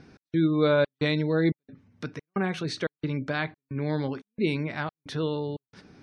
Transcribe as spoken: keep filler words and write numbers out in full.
to uh, January, but they don't actually start getting back to normal eating out until